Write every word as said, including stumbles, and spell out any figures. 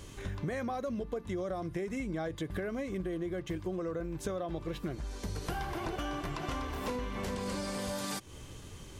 மே மாதம் முப்பத்தி ஓராம் தேதி ஞாயிற்றுக்கிழமை இன்றைய நிகழ்ச்சியில் உங்களுடன் சிவராமகிருஷ்ணன்.